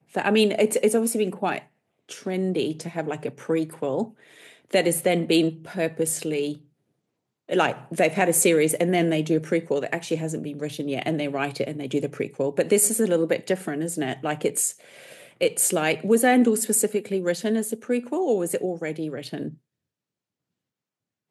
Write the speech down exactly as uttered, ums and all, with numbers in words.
I mean, it's it's obviously been quite trendy to have like a prequel that has then been purposely, like they've had a series and then they do a prequel that actually hasn't been written yet, and they write it and they do the prequel. But this is a little bit different, isn't it? Like it's it's like, was Andor specifically written as a prequel, or was it already written?